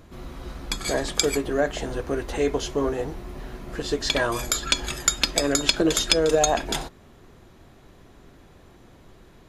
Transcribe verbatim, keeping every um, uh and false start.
As per the directions, I put a tablespoon in for six gallons. And I'm just going to stir that